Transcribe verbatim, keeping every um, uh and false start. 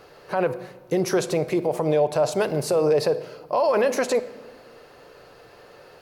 kind of interesting people from the Old Testament. And so they said, oh, an interesting